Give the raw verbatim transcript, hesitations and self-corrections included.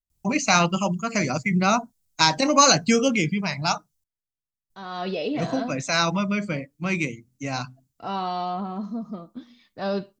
Không biết sao tôi không có theo dõi phim đó. À chắc lúc đó là chưa có ghiền phim Hàn lắm. Ờ vậy Nửa khúc hả? về sau mới mới về mới ghiền. Dạ. Ờ. Ờ,